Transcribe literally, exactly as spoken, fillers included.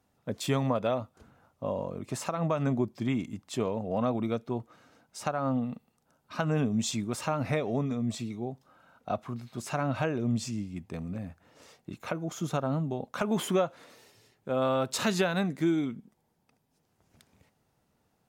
지역마다 어, 이렇게 사랑받는 곳들이 있죠. 워낙 우리가 또 사랑하는 음식이고 사랑해온 음식이고 앞으로도 또 사랑할 음식이기 때문에 이 칼국수 사랑은 뭐 칼국수가 어, 차지하는 그